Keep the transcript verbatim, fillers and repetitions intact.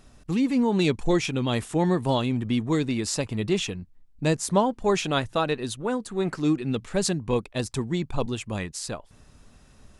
leaving only a portion of my former volume to be worthy a second edition. That small portion I thought it as well to include in the present book as to republish by itself.